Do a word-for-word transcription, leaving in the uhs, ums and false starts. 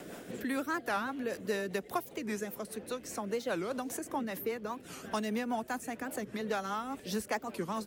plus rentable de, de profiter des infrastructures qui sont déjà là. Donc, c'est ce qu'on a fait. Donc, on a mis un montant de cinquante-cinq mille dollars jusqu'à concurrence